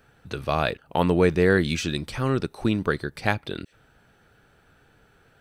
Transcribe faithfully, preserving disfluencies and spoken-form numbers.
Divide. On the way there, you should encounter the Queenbreaker captain.